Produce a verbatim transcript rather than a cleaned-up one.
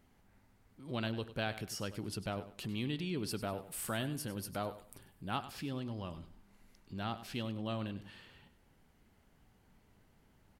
when I look back, it's like it was about community, it was about friends, and it was about not feeling alone. Not feeling alone. And